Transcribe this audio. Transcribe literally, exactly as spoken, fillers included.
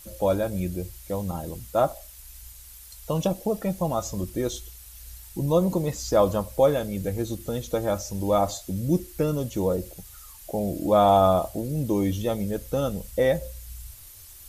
poliamida, que é o nylon, tá? Então, de acordo com a informação do texto, o nome comercial de uma poliamida resultante da reação do ácido butanodioico com o um dois diaminetano é